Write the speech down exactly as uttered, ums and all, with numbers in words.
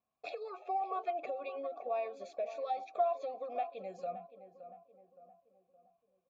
Pure form of encoding requires a specialized crossover mechanism.